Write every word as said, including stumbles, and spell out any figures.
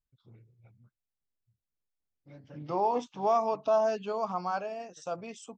दोस्त वह होता है जो हमारे सभी सुख